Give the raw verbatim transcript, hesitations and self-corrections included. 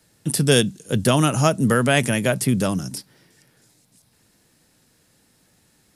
to the a donut hut in Burbank, and I got two donuts.